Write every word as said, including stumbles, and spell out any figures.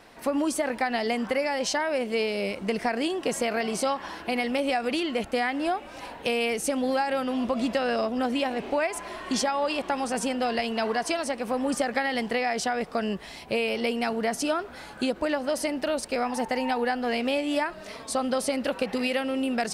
Fue muy cercana la entrega de llaves de, del jardín que se realizó en el mes de abril de este año. Eh, se mudaron un poquito, de, unos días después, y ya hoy estamos haciendo la inauguración, o sea que fue muy cercana la entrega de llaves con eh, la inauguración. Y después los dos centros que vamos a estar inaugurando de media son dos centros que tuvieron una inversión